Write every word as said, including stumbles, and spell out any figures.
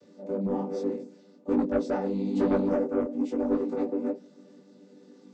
Sì, quindi poi sai, c'è la parte, dice la verità.